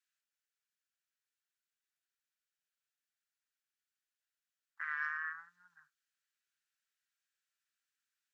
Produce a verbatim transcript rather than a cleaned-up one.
อา